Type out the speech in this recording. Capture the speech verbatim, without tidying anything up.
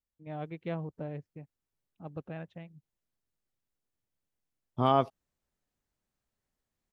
या आगे क्या होता है इसके, आप बताना चाहेंगे? हाँ,